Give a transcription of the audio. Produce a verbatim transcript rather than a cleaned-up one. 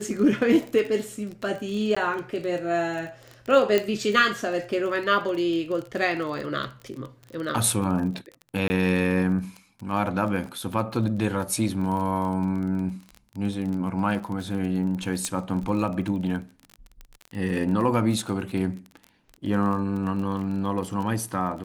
sicuramente per simpatia, anche per eh, proprio per vicinanza, perché Roma e Napoli col treno è un attimo, è un attimo. Assolutamente. E, guarda, vabbè, questo fatto de- del razzismo, mm, noi se- ormai è come se ci avessi fatto un po' l'abitudine. E non lo capisco perché io non, non- non- non lo sono mai stato.